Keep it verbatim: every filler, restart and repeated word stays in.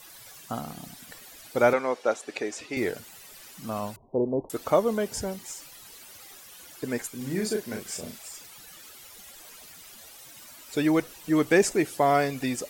Uh, but I don't know if that's the case here. No. But it makes the cover make sense. It makes the music make sense. So you would you would basically find these